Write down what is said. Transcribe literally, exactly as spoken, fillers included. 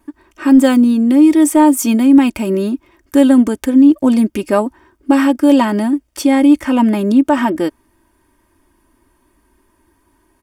हानजानि नैरोजा जिनै मायथाइनि गोलोम बोथोरनि अलिम्पिकआव बाहागो लानो थियारि खालामनायनि बाहागो।